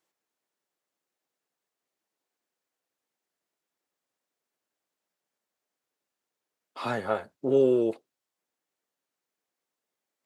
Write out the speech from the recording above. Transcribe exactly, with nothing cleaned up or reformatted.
はいはい。おお。